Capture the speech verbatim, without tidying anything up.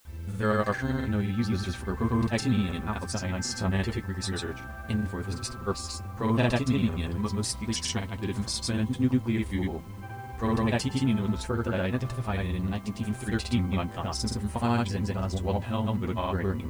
There are currently no uses for protactinium in outside scientific research, and for this purpose, protactinium was mostly extracted from spent nuclear fuel. Protactinium was further identified in nineteen thirteen by Constance von Fajans and Oswald Helmut Auring.